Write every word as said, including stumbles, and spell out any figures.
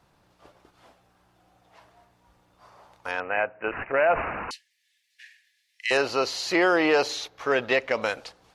And that distress is a serious predicament.